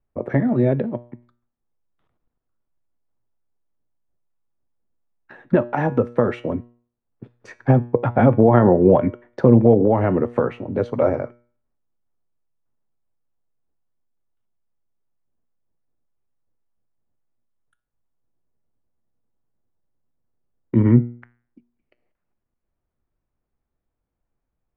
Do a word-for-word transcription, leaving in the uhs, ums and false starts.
Apparently, I don't. No, I have the first one. I have, I have Warhammer one. Total War Warhammer, the first one. That's what I have. Hmm.